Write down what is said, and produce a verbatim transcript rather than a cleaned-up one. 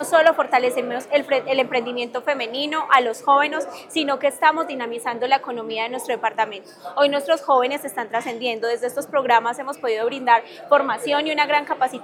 No solo fortalecemos el, el emprendimiento femenino a los jóvenes, sino que estamos dinamizando la economía de nuestro departamento. Hoy nuestros jóvenes están trascendiendo. Desde estos programas hemos podido brindar formación y una gran capacitación